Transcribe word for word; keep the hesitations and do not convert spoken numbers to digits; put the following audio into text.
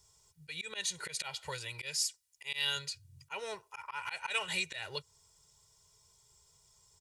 but you mentioned Kristaps Porzingis, and I won't. I, I don't hate that. Look,